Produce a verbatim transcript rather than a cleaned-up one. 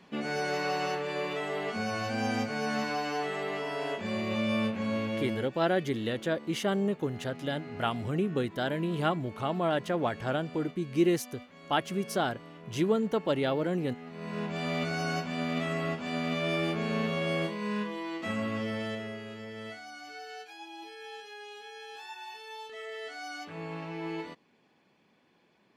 केंद्रपारा जिल्ल्याच्या ईशान्य कोनशांतल्यान ब्राह्मणी बैतारणी ह्या मुखामळाच्या वाठारांत पडपी गिरेस्त, पाचवी चार, जिवंत पर्यावरण यंत्रणा